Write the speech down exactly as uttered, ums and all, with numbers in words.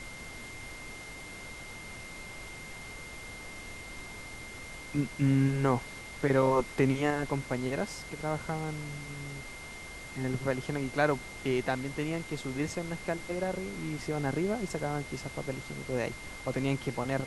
N- No, pero tenía compañeras que trabajaban en el papel higiénico y claro, eh, también tenían que subirse a una escalera arri- y se iban arriba y sacaban quizás papel higiénico de ahí. O tenían que poner